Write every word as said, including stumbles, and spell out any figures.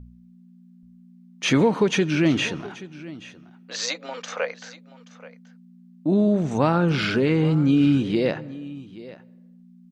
Чего хочет женщина? Зигмунд Фрейд. Уважение.